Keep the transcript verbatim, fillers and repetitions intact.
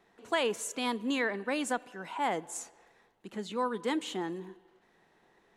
place, stand near and raise up your heads, because your redemption